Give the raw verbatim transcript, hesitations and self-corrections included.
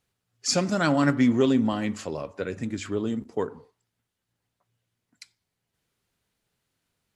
Something I want to be really mindful of that I think is really important.